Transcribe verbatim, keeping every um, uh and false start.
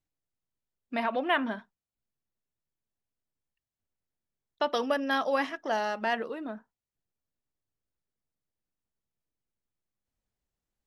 Mày học bốn năm hả? Tao tưởng bên uh, u a hát là ba rưỡi mà.